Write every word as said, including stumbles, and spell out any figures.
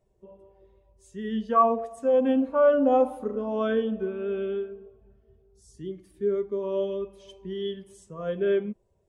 Sie jauchzen in heller Freude, singt für Gott, spielt seine